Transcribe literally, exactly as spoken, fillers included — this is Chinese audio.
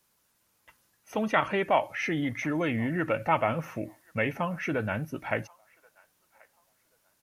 松下黑豹是一支位于日本大阪府枚方市的男子排球队。